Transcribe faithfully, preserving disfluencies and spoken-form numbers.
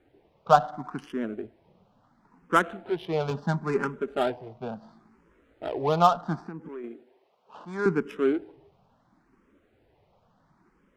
Practical Christianity. Practical Christianity simply emphasizes this. Uh, we're not to simply hear the truth,